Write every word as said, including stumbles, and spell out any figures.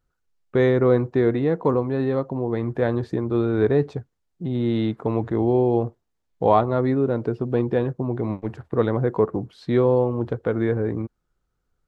pero en teoría Colombia lleva como veinte años siendo de derecha y como que hubo o han habido durante esos veinte años como que muchos problemas de corrupción, muchas pérdidas de dinero.